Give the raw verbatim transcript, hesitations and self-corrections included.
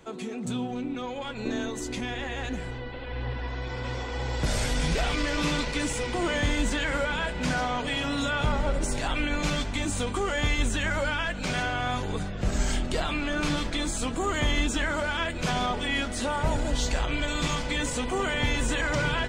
I can do what no one else can. Got me looking so crazy right now. Your love's got me looking so crazy right now. Got me looking so crazy right now. Your touch got me looking so crazy right now.